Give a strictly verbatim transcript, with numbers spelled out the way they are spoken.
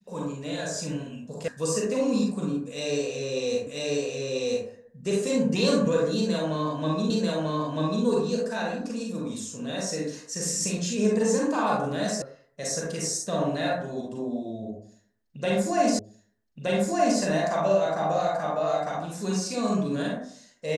ícone, né? Assim, porque você tem um ícone é, é, é, defendendo ali, né? Uma, uma, mini, né? Uma, uma minoria, cara, é incrível isso, né? Você, você se sente representado, né? Essa questão, né? Do, do, da influência, da influência, né? Acaba, acaba, acaba, acaba influenciando, né?